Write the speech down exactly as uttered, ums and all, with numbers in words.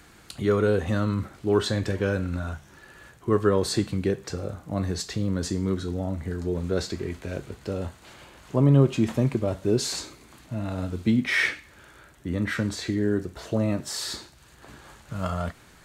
Yoda, him, Lor San Tekka, and uh, whoever else he can get uh, on his team as he moves along here. We'll investigate that. But uh, let me know what you think about this. Uh, the beach, the entrance here, the plants. Uh,